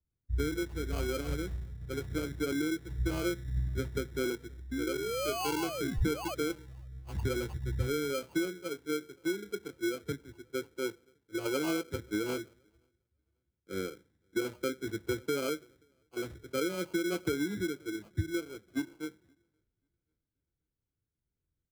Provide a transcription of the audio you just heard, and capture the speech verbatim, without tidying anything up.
hacia la Secretaría de Hacienda Pública que se hace el presidente la grada tercial. Ya está el presidente a la Secretaría de Hacienda que dice desde el